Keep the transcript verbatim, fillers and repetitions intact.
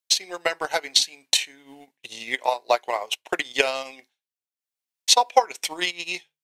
seem to remember having seen two, like when I was pretty young. Saw part of three